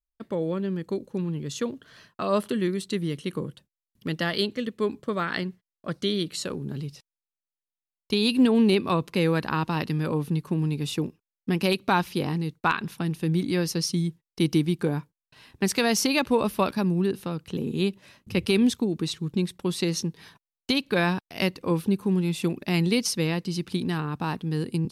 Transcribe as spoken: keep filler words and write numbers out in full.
borgerne med god kommunikation, og ofte lykkes det virkelig godt. Men der er enkelte bump på vejen, og det er ikke så underligt. Det er ikke nogen nem opgave at arbejde med offentlig kommunikation. Man kan ikke bare fjerne et barn fra en familie og så sige, det er det, vi gør. Man skal være sikker på, at folk har mulighed for at klage, kan gennemskue beslutningsprocessen. Det gør, at offentlig kommunikation er en lidt sværere disciplin at arbejde med end